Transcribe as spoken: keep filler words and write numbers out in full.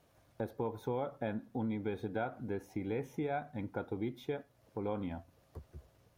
Es profesor en Universidad de Silesia en Katowice, Polonia.